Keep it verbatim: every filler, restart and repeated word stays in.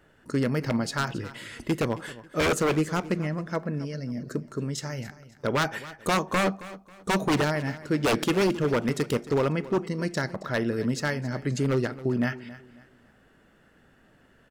คือยังไม่ธรรมชาติเลยที่จะบอกเออสวัสดีครับเป็นไงบ้างครับวันนี้อะไรเงี้ยคือคือไม่ใช่อ่ะแต่ว่าก็ก็ก็คุยได้นะคืออย่าคิดว่า introvert นี่จะเก็บตัวแล้วไม่พูดไม่จากับใครเลยไม่ใช่นะครับจริงๆเราอยากคุยนะ